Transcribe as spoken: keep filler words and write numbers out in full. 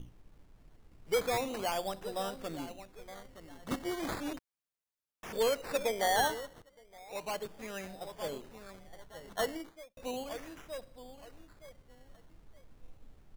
This only I want to learn from you. Did you receive works of the law or by the hearing of faith? Are you so foolish?